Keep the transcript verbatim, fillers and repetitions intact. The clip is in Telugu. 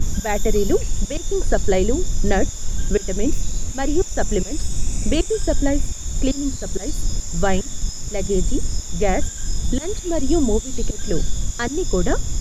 బ్యాటరీలు, బేకింగ్ సప్లైలు, నట్స్, విటమిన్స్ మరియు supplements, baking supplies, cleaning supplies, wine, luggage, gas, lunch మరియు మూవీ టికెట్లు అన్నీ కూడా